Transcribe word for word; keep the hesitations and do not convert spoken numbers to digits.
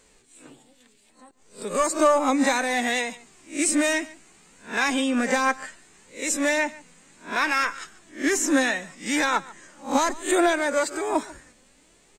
तो दोस्तों हम जा रहे हैं, इसमें ना ही मजाक, इसमें ना ना इसमें, जी हाँ, फॉर्च्यूनर में दोस्तों।